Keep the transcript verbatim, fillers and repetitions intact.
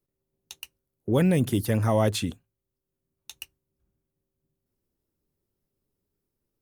Wannan keken hawa ce.